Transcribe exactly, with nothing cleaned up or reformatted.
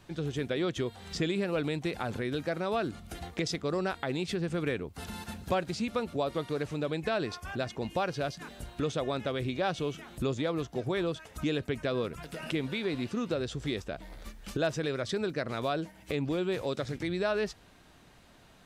mil novecientos ochenta y ocho se elige anualmente al Rey del Carnaval, que se corona a inicios de febrero. Participan cuatro actores fundamentales: las comparsas, los aguantavejigazos, los diablos cojuelos y el espectador, quien vive y disfruta de su fiesta. La celebración del carnaval envuelve otras actividades